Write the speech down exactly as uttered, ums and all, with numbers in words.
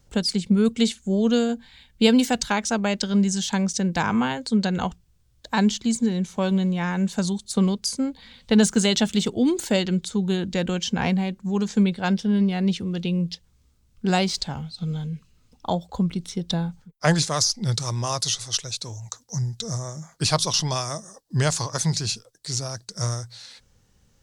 plötzlich möglich wurde. Wie haben die Vertragsarbeiterinnen diese Chance denn damals und dann auch anschließend in den folgenden Jahren versucht zu nutzen? Denn das gesellschaftliche Umfeld im Zuge der deutschen Einheit wurde für Migrantinnen ja nicht unbedingt leichter, sondern auch komplizierter. Eigentlich war es eine dramatische Verschlechterung. Und äh, ich habe es auch schon mal mehrfach öffentlich gesagt, äh,